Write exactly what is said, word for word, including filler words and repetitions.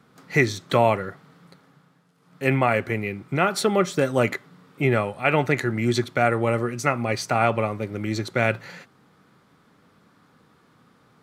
his daughter, in my opinion. Not so much that, like, you know, I don't think her music's bad or whatever. It's not my style, but I don't think the music's bad.